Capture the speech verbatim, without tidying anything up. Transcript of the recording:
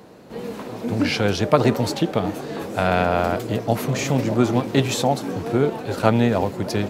Donc je n'ai pas de réponse type. Euh, et en fonction du besoin et du centre, on peut être amené à recruter